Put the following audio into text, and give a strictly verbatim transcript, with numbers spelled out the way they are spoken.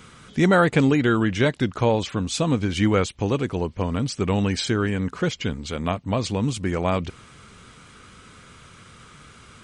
The American leader rejected calls from some of his U S political opponents that only Syrian Christians and not Muslims be allowed to